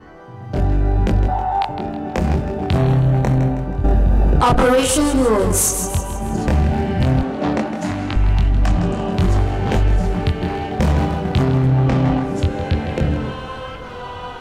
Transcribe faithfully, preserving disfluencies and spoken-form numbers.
Operation rules.